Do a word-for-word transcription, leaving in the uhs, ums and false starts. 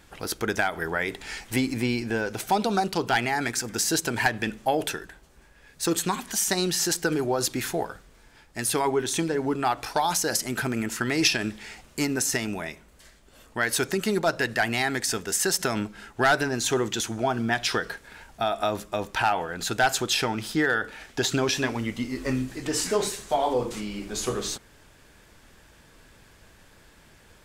Let's put it that way, right? The, the, the, the fundamental dynamics of the system had been altered. So it's not the same system it was before. And so I would assume that it would not process incoming information in the same way. Right? So thinking about the dynamics of the system rather than sort of just one metric uh, of, of power. And so that's what's shown here, this notion that when you, de and this still followed the, the sort of